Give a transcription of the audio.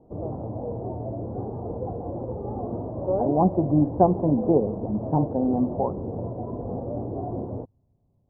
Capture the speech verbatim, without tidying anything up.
I want to do something big and something important.